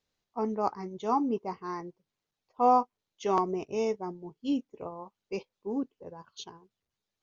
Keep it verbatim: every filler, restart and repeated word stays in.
آن را انجام می‌دهند تا جامعه و محیط را بهبود ببخشند.